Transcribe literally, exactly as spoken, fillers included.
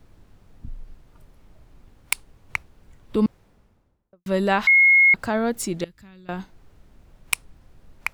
Tomato vela karoti da kala.